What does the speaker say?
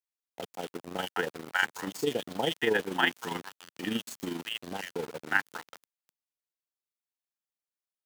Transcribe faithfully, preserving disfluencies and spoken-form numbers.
outside of the macro of the macro. So you say that micro evolution leads to macro evolution.